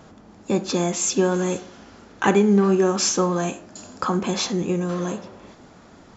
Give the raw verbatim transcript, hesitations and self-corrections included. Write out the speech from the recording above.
yeah, Jess, you're like, I didn't know you're so like compassionate, you know, like